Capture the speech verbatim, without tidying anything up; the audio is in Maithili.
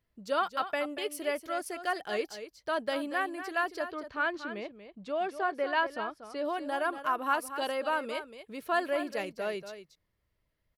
जँ अपेंडिक्स रेट्रोसेकल अछि तँ दहिना निचला चतुर्थांशमे जोरसँ देलासँ सेहो नरम आभास करयबामे विफल रहि जाइत अछि।